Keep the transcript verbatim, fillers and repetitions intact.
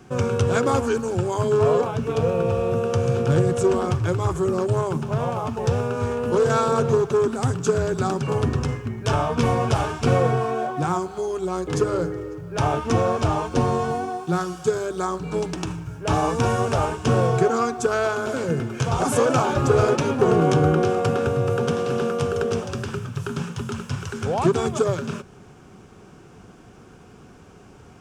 ẹ má fi nù wọn o ẹ̀yin tí wọn ẹ má fi ràn wọn bóyá gbogbo là ń jẹ làmú làmú là ń jẹ làmú là ń jẹ làjẹ làmú là ń jẹ làmú làmú là ń jẹ kí ló ń jẹ aṣọ là ń jẹ nígbò kí ló ń jẹ.